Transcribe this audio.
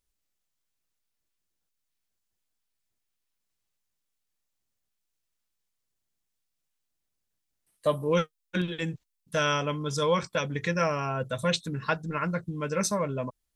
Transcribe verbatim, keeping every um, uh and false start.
طب قول لي انت، لما زوغت قبل كده اتقفشت من حد من عندك من المدرسة ولا ما؟